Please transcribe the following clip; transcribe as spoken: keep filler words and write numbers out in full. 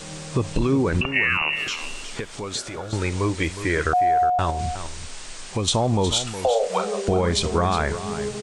The Blue and it was the only movie theater was almost full when the boys arrived.